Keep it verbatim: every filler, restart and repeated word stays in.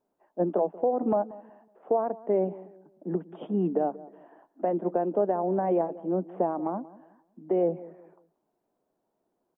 într-o formă foarte lucidă, pentru că întotdeauna i-a ținut seama de